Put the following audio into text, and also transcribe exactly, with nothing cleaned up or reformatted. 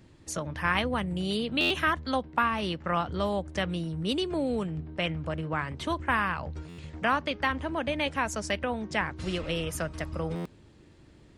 ส่งท้ายวันนี้มินิฮัทหลบไปเพราะโลกจะมีมินิมูนเป็นบริวารชั่วคราวรอติดตามทั้งหมดได้ในข่าวสดสายตรงจาก วี โอ เอ สดจากกรุง